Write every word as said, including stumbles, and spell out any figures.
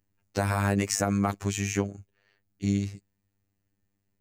der har han ikke samme magtposition i